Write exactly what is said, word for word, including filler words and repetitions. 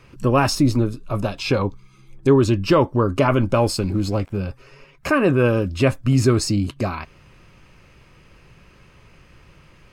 the last season of, of that show, there was a joke where Gavin Belson, who's like the kind of the Jeff Bezos-y guy,